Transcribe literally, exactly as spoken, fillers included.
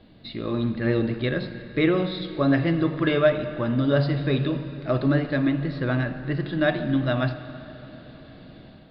internet, donde quieras, pero cuando la gente lo prueba y cuando lo hace efecto, automáticamente se van a decepcionar y nunca más